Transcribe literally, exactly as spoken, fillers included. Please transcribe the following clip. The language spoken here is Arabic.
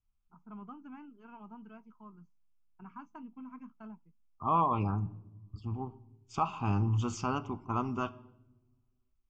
اصل رمضان زمان غير رمضان دلوقتي خالص. انا حاسه ان كل حاجه اختلفت. اه يعني مظبوط صح، يعني المسلسلات والكلام ده